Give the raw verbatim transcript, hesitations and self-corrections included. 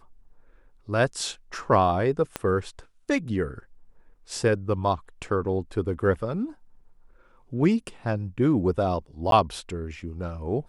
"Let's try the first figure," said the Mock Turtle to the Gryphon. "We can do without lobsters, you know."